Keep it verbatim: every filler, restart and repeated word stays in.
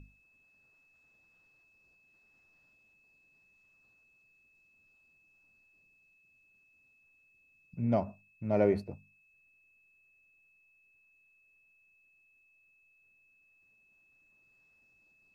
No, no la he visto.